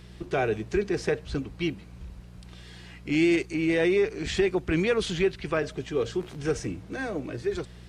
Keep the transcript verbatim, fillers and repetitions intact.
de trinta e sete por cento do P I B, e, e aí chega o primeiro sujeito que vai discutir o assunto e diz assim, não, mas veja...